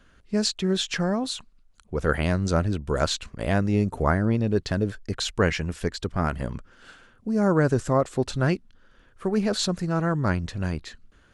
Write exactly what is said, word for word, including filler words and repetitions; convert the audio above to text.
"Yes, dearest Charles?" with her hands on his breast, and the inquiring and attentive expression fixed upon him. "We are rather thoughtful tonight, for we have something on our mind tonight."